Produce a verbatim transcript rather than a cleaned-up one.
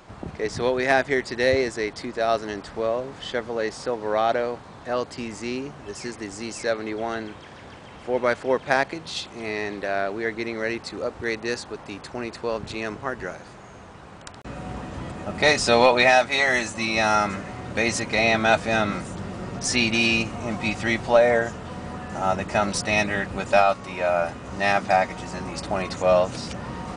Okay, so what we have here today is a two thousand twelve Chevrolet Silverado L T Z. This is the Z seventy-one four by four package, and uh, we are getting ready to upgrade this with the twenty twelve G M hard drive. Okay, so what we have here is the um, basic A M F M C D M P three player uh, that comes standard without the uh, nav packages in these twenty twelves.